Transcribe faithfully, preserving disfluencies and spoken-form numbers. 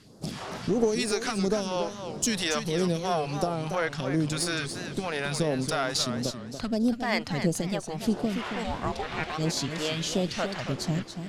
如果一直看不到具体的回应的话，我们当然会考虑，就是过年的时候我们再来行动。台湾一般台特三家国费共而我们时间需要特别长。